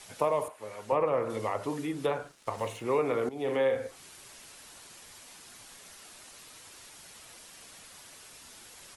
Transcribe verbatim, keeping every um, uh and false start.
طرف بره اللي بعتوه جديد ده بتاع برشلونه لامين يامال.